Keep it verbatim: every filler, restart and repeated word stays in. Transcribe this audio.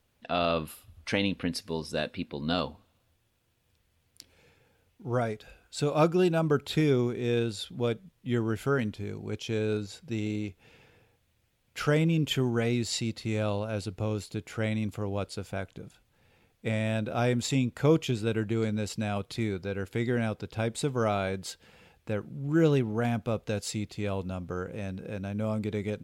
of training principles that people know. Right. So ugly number two is what you're referring to, which is the training to raise C T L as opposed to training for what's effective. And I am seeing coaches that are doing this now too, that are figuring out the types of rides that really ramp up that C T L number. And and I know I'm going to get